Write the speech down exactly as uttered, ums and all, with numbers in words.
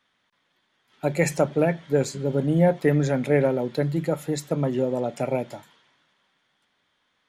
Aquest aplec esdevenia temps enrere l'autèntica festa major de la terreta.